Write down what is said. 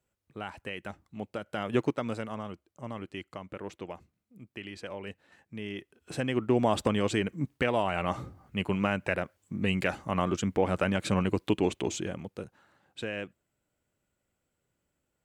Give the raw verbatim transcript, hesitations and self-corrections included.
lähteitä, mutta että joku tämmöisen analy- analytiikkaan perustuva tili se oli, niin se niin kuin dumastoni osin pelaajana, niin kuin mä en tiedä minkä analyysin pohjalta, en jaksanut niin kuin tutustua siihen, mutta se